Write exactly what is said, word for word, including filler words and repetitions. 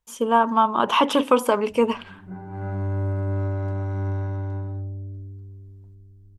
بس لا، ما ما اتحدش الفرصة قبل كده.